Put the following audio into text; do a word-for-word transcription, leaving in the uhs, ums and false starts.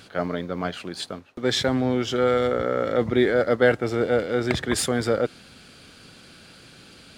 Câmara, ainda mais felizes estamos. Deixamos uh, abri- abertas as inscrições a